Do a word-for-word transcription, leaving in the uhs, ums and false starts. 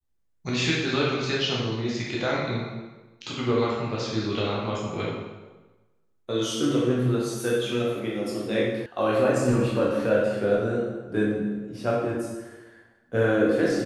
Und ich finde, wir sollten uns jetzt schon so mäßig Gedanken drüber machen, was wir so danach machen wollen. Also es stimmt auf jeden Fall, dass die Zeit schneller vergeht, als man denkt. Aber ich weiß nicht, ob ich bald fertig werde, denn ich habe jetzt, äh, ich weiß nicht,